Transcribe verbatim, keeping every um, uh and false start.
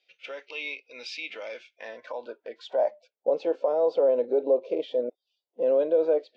directly in the C drive and called it extract. Once your files are in a good location, in Windows X P